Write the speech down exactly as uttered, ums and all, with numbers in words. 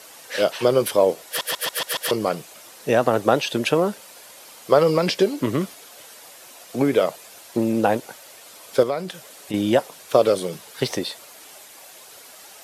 Ja, Mann und Frau. Von Mann. Ja, Mann und Mann stimmt schon mal. Mann und Mann stimmt? Mhm. Brüder. Nein. Verwandt? Ja. Vater, Sohn. Richtig.